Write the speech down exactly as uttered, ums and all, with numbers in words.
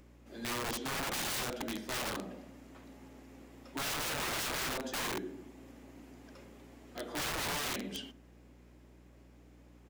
and there was not there to be found. Well, two. I called James.